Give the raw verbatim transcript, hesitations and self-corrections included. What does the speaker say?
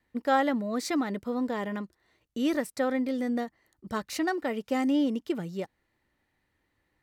മുൻകാല മോശം അനുഭവം കാരണം ഈ റെസ്റ്റോറൻറിൽ നിന്ന് ഭക്ഷണം കഴിക്കാനേ എനിക്ക് വയ്യ.